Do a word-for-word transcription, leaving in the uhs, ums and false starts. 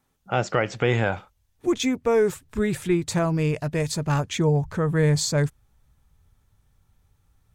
Uh, it's great to be here. Would you both briefly tell me a bit about your careers so far?